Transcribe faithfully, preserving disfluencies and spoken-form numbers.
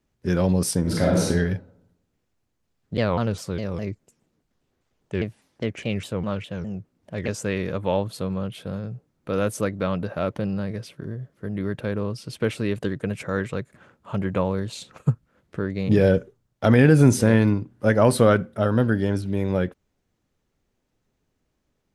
It almost seems kind of scary. Yeah, honestly, like they've they've changed so much, and I guess they evolved so much. Uh, but that's like bound to happen, I guess, for for newer titles, especially if they're gonna charge like hundred dollars per game. Yeah. I mean, it is Yeah. insane. Like also I I remember games being like